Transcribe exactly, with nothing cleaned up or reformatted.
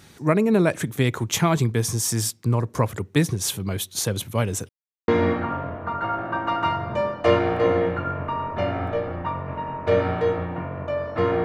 Running an electric vehicle charging business is not a profitable business for most service providers.